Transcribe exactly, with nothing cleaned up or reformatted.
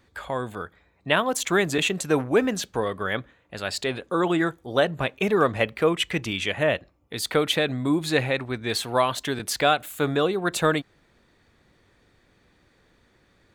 Carver. Now let's transition to the women's program, as I stated earlier, led by interim head coach Khadijah Head. As Coach Head moves ahead with this roster that's got familiar returning